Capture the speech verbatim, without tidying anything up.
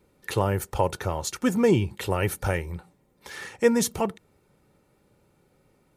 Clive Podcast with me, Clive Payne. In this podcast,